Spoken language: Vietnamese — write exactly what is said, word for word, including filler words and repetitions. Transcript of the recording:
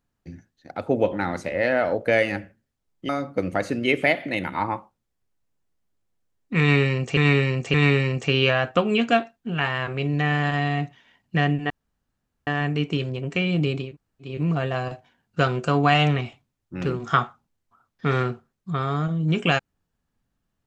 Ở khu vực nào sẽ ok nha? Nó cần phải xin giấy phép này nọ không? Ừm, thì ừm, thì ừm, thì à, tốt nhất á là mình à, nên à, đi tìm những cái địa điểm điểm gọi là gần cơ quan này, Ừ. trường học. Ừ. Đó, nhất là